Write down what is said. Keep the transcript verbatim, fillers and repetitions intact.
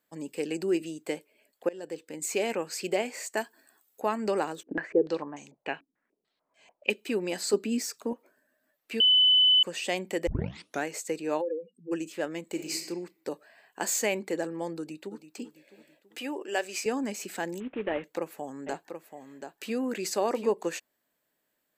che le due vite, quella del pensiero si desta quando l'altra si addormenta. E più mi assopisco, più cosciente dell'altra esteriore volitivamente distrutto, assente dal mondo di tutti, più la visione si fa nitida e profonda, più risorgo cosciente